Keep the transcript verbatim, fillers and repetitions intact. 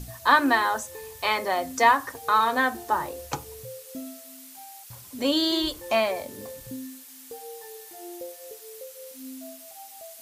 a mouse, and a duck on a bike. The end.